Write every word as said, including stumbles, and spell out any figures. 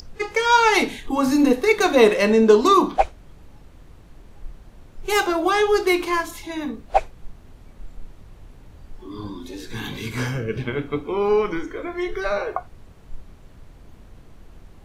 The guy who was in the thick of it and in the loop. Yeah, but why would they cast him? Ooh, this is gonna be good. Ooh, this is gonna be good.